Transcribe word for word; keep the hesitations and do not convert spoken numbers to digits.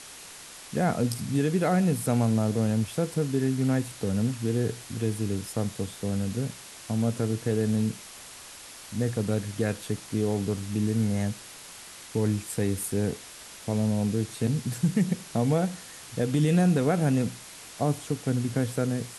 Ya birebir aynı zamanlarda oynamışlar. Tabii biri United'da oynamış, biri Brezilya Santos'ta oynadı. Ama tabii Pele'nin ne kadar gerçekliği olur bilinmeyen gol sayısı falan olduğu için. Ama ya bilinen de var hani az çok hani birkaç tane